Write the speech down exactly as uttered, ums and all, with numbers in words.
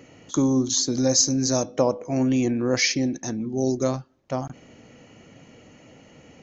schools, the lessons are taught only in Russian and Volga-Tat.